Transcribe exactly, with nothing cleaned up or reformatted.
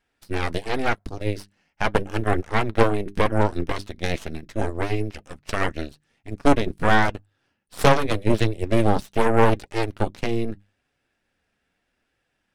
Now, the Antioch police have been under an ongoing federal investigation into a range of charges, including fraud, selling and using illegal steroids and cocaine,